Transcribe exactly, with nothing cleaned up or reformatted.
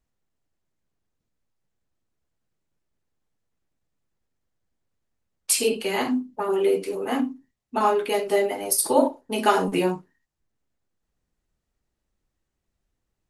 ठीक है, बाउल लेती हूँ मैं। बाउल के अंदर मैंने इसको निकाल दिया।